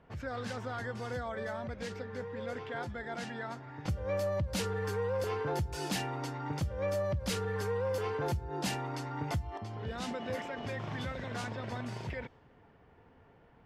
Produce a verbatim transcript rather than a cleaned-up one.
से हल्का सा आगे बढ़े और यहाँ पे देख सकते हैं पिलर कैप वगैरह भी यहाँ। तो यहाँ पे देख सकते हैं एक पिलर का ढांचा बन के